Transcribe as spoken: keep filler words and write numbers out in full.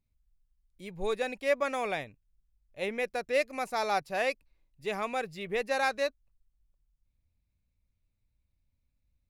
ई भोजन के बनौलनि? एहिमे ततेक मसाला छैक जे हमर जीभे जरा देत।